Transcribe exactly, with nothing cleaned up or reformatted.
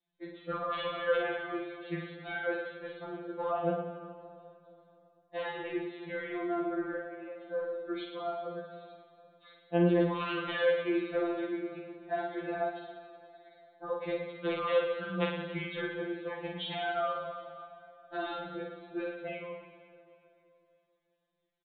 And the serial number is the first one on the list. And there's automatically telling everything after that. Okay, so we have select the feature for the second channel. Um, it's the same.